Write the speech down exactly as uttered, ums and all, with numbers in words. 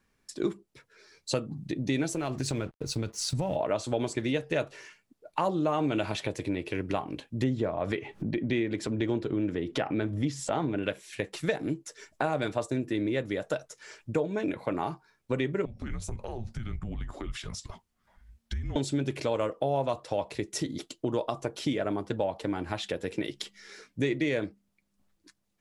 upp. Så det, det är nästan alltid som ett, som ett svar. Alltså vad man ska veta är att alla använder härskartekniker ibland. Det gör vi. Det, det, är liksom, det går inte att undvika. Men vissa använder det frekvent, även fast det inte är medvetet. De människorna, vad det beror på är nästan alltid en dålig självkänsla. Det är någon som inte klarar av att ta kritik och då attackerar man tillbaka med en härskarteknik. Det, det är